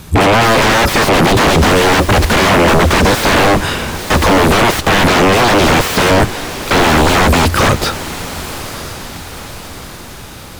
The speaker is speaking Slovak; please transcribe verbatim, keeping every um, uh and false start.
Minulý relácie sme videli Daniela pred kamerou Nebukadnesarom, ako mu vyrozpráva nielen jeho sen, ale aj jeho výklad.